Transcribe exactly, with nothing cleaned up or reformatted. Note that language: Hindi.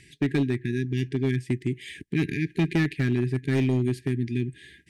प्रैक्टिकल देखा जाए, बात तो ऐसी थी। पर आपका क्या ख्याल है, जैसे कई लोग इसके मतलब